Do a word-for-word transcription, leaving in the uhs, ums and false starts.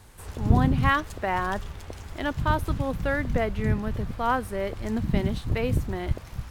one half bath, and a possible third bedroom with a closet in the finished basement.